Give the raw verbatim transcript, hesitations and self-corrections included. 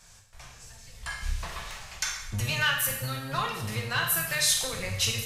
двенадцать ноль ноль в двенадцатой школе. Через